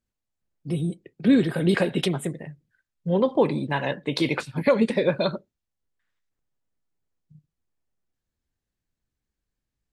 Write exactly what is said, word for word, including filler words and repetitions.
で、ルールが理解できませんみたいな。モノポリーならできるかなみたいな。